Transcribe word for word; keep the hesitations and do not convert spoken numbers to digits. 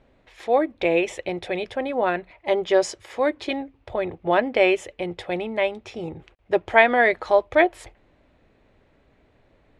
four days in twenty twenty-one and just fourteen point one days in twenty nineteen. The primary culprits: